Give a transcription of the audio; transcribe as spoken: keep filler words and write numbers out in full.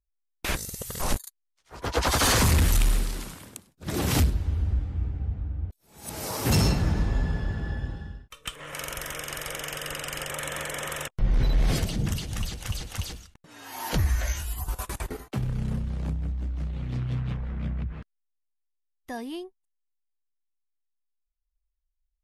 抖音。